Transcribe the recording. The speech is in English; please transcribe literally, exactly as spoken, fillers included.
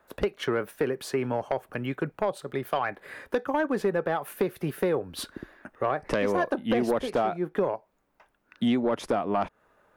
picture of Philip Seymour Hoffman you could possibly find. The guy was in about fifty films, right? Tell you Is what, that the you best watch that. You've got. You watch that last